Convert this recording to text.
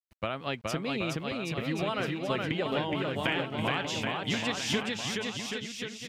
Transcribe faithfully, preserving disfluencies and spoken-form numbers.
But I'm like, but to I'm me, like, to me, like, if you want to like be alone, fat much, you just, you just, you just, you just.